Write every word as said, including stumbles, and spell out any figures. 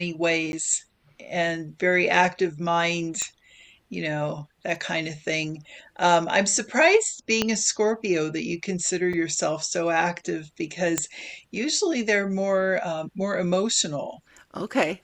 ways, and very active mind, you know, that kind of thing. Um, I'm surprised, being a Scorpio, that you consider yourself so active, because usually they're more um, more emotional. Okay.